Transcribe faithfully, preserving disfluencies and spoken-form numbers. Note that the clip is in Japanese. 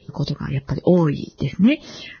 ことがやっぱり多いですね。